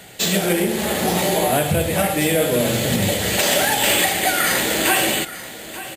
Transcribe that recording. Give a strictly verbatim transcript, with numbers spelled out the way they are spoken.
Vai pra derradeira agora.